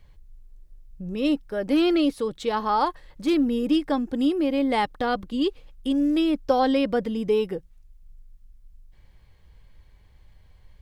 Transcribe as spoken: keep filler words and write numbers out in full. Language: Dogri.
में कदें नेईं सोचेआ हा जे मेरी कंपनी मेरे लैपटाप गी इन्ने तौले बदली देग!